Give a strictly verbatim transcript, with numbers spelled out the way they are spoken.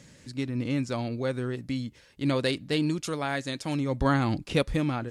get in the end zone, whether it be, you know, they, they neutralized Antonio Brown, kept him out of